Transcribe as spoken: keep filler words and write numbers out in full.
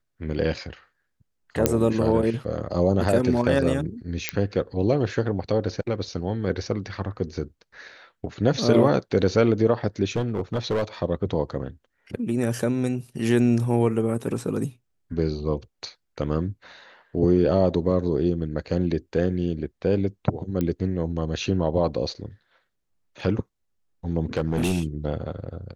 من الاخر. كذا او ده مش اللي هو عارف، ايه؟ او انا مكان هقتل معين كذا. يعني؟ مش فاكر والله، مش فاكر محتوى الرسالة، بس المهم الرسالة دي حركت زد، وفي نفس اه. الوقت الرسالة دي راحت لشن، وفي نفس الوقت حركته هو كمان. خليني اخمن، جن هو اللي بعت الرسالة دي. بالظبط تمام. وقعدوا برضه ايه من مكان للتاني للتالت، وهما الاتنين هما ماشيين مع بعض اصلا. حلو. هما ماشي. مكملين آه،